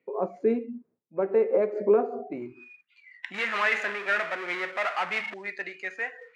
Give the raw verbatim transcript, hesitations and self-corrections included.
तो अस्सी बटे एक्स प्लस तीन, ये हमारी समीकरण बन गई है, पर अभी पूरी तरीके से